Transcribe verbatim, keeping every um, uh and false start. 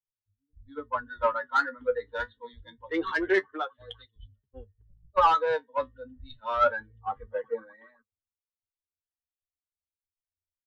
We were bundled out. I can't remember the exact score. You can I think one hundred plus. Hmm. तो आ गए बहुत गंदी हार and आके बैठे हुए हैं.